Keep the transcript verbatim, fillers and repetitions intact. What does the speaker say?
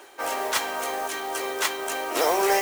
Lonely.